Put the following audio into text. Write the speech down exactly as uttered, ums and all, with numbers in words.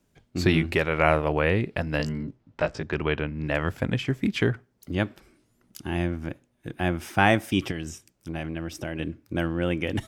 So mm-hmm. you get it out of the way, and then that's a good way to never finish your feature. Yep. I have I have five features that I've never started. They're really good.